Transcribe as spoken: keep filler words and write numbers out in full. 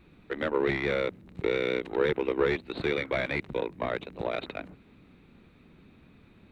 Remember, we uh, uh, were able to raise the ceiling by an eight-volt margin the last time.